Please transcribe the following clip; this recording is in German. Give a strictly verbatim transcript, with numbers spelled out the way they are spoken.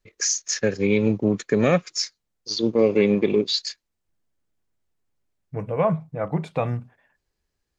Extrem gut gemacht. Souverän gelöst. Wunderbar. Ja gut, dann